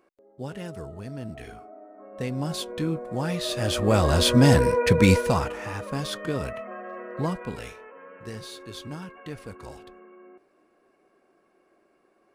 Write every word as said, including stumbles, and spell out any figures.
Whatever women do, they must do twice as well as men to be thought half as good. Luckily, this is not difficult.